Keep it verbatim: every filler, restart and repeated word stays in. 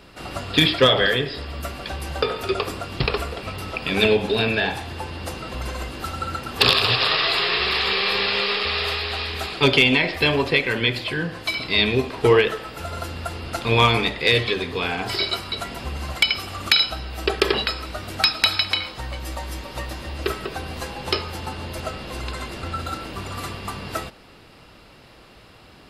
two strawberries, and then we'll blend that. Okay, next then we'll take our mixture and we'll pour it along the edge of the glass.